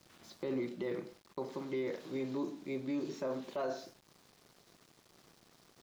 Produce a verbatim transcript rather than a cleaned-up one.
spend with them. Confirm they we build we build some trust